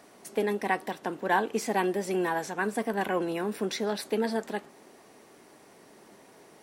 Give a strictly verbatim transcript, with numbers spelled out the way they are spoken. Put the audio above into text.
tenen caràcter temporal i seran designades abans de cada reunió en funció dels temes a tractar.